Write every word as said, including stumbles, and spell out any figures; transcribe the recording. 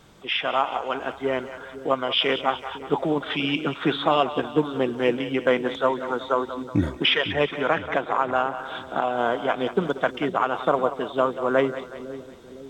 الشرائع والأديان وما شابه، يكون في انفصال بالذمة المالية بين الزوج والزوجة. مشان هيك يركز على آه يعني يتم التركيز على ثروة الزوج وليس